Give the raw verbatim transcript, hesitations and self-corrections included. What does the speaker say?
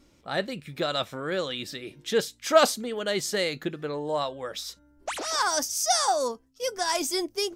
I think you got off real easy. Just trust me when I say it could have been a lot worse. Oh, so you guys didn't think